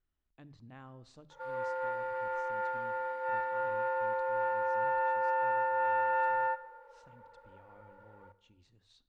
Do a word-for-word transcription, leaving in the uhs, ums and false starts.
And now such grace God hath sent me, that I hate me as much as ever thou loved me. Thanked be our Lord Jesus.